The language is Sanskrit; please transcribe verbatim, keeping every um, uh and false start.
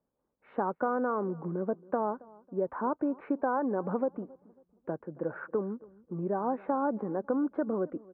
शाकानां गुणवत्ता यथापेक्षिता न भवति, तत् द्रष्टुं निराशाजनकं च भवति।